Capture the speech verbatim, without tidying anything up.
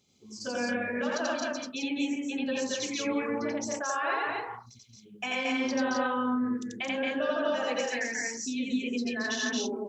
So not only in this industrial textile, and um, and a lot of that experience is international.